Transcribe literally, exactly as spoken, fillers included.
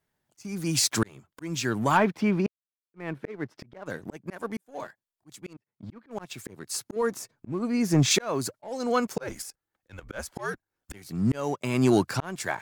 T V Stream brings your live T V man favorites together like never before, which means you can watch your favorite sports, movies, and shows all in one place. And the best part? There's no annual contract.